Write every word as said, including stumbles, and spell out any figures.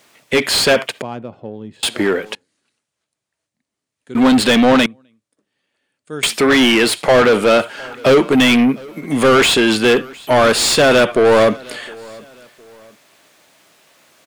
except by the Holy Spirit. Good Wednesday morning. Verse three is part of the opening verses that are a setup or a,